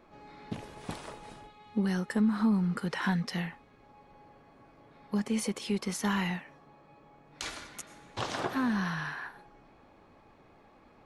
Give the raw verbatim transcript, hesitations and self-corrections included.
Welcome home, good hunter. What is it you desire? Ah.